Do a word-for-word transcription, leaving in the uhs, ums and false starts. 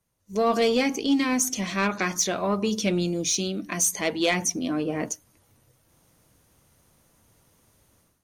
واقعیت این است که هر قطره آبی که می نوشیم از طبیعت می آید.